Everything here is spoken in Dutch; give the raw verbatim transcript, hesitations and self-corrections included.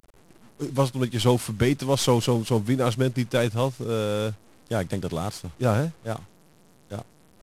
Was het omdat je zo verbeterd was, zo'n zo, zo winnaarsmentaliteit had? Uh... Ja, ik denk dat laatste. Ja, hè? Ja. ja.